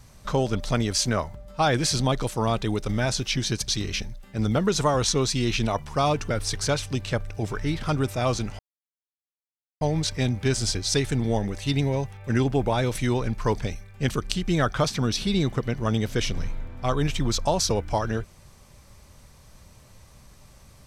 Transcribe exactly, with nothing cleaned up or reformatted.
Cold and plenty of snow. Hi, this is Michael Ferrante with the Massachusetts Association, and the members of our association are proud to have successfully kept over eight hundred thousand homes and businesses safe and warm with heating oil, renewable biofuel, and propane, and for keeping our customers' heating equipment running efficiently. Our industry was also a partner